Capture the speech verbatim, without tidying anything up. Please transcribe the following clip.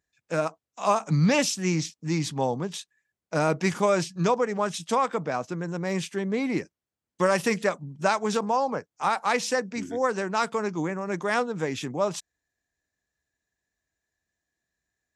uh, uh, miss these these moments uh, because nobody wants to talk about them in the mainstream media. But I think that that was a moment. I, I said before, mm-hmm. they're not going to go in on a ground invasion. Well, it's